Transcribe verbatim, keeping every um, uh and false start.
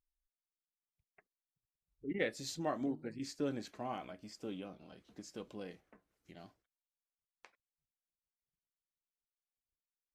But yeah, it's a smart move because he's still in his prime. Like he's still young. Like he could still play. You know.